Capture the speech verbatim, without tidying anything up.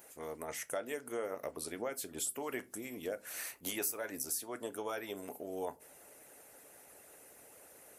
наш коллега, обозреватель, историк, и я, Гия Саралидзе. Сегодня говорим о